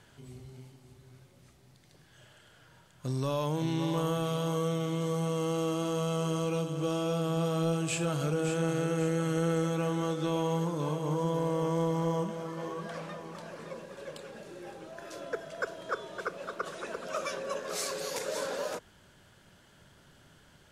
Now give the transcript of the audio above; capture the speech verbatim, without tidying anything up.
اللهم رب شهر رمضان